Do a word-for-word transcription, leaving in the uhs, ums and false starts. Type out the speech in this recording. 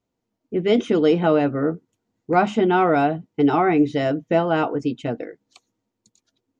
Eventually, however, Roshanara and Aurangzeb fell out with each other.